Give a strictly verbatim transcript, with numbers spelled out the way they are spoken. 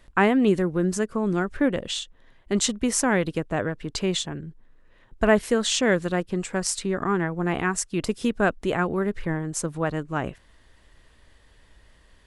I am neither whimsical nor prudish, and should be sorry to get that reputation. But I feel sure that I can trust to your honor when I ask you to keep up the outward appearance of wedded life.